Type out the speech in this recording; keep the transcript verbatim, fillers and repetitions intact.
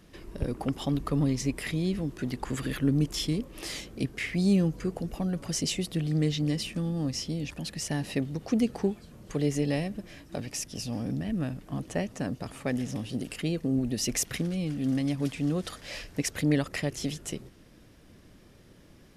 Euh, comprendre comment ils écrivent, on peut découvrir le métier et puis on peut comprendre le processus de l'imagination aussi. Je pense que ça a fait beaucoup d'écho pour les élèves avec ce qu'ils ont eux-mêmes en tête, parfois des envies d'écrire ou de s'exprimer d'une manière ou d'une autre, d'exprimer leur créativité.